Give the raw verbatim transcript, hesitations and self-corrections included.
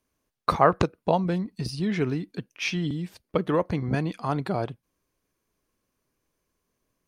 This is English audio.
Carpet bombing is usually achieved by dropping many unguided